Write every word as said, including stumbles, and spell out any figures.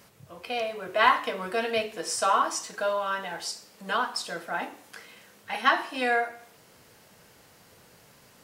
Okay, we're back and we're going to make the sauce to go on our not stir fry. I have here